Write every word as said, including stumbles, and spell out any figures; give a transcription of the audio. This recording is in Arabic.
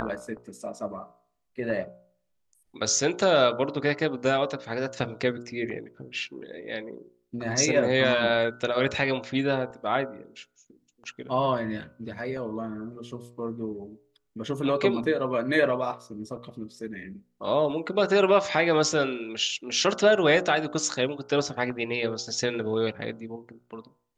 على ستة الساعة سبعة كده يعني. بس انت برضو كده كده بتضيع وقتك في حاجات اتفه من كده بكتير يعني، فمش يعني إن حاسس هي ان هي اه انت لو قريت حاجه مفيده هتبقى عادي يعني، مش مش مش مشكله. اه يعني دي حقيقة والله. يعني أنا بشوف برضو، بشوف اللي هو طب ما ممكن، تقرا بقى، نقرا بقى أحسن، نثقف نفسنا يعني. اه ممكن بقى تقرا بقى في حاجه مثلا، مش مش شرط بقى روايات، عادي قصص خياليه، ممكن تقرا مثلا في حاجه دينيه مثلا السيره النبويه والحاجات دي ممكن برضو.